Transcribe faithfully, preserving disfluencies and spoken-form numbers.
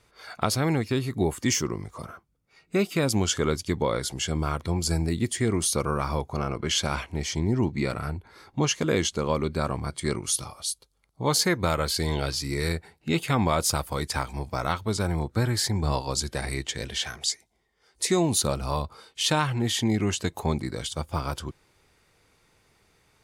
از همین نکته‌ای که گفتی شروع میکنم. یکی از مشکلاتی که باعث میشه مردم زندگی توی روستا رو رها کنن و به شهرنشینی رو بیارن، مشکل اشتغال و درآمد توی روستا هست. واسه بررسی این قضیه یکم باید صفحه‌های تقویم و ورق بزنیم و برسیم به آغاز دهه چهل شمسی. توی اون سالها شهرنشینی رشد کندی داشت و فقط